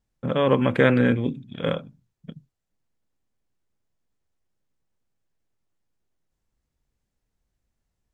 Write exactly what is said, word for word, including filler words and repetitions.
أقرب مكان ال- آه،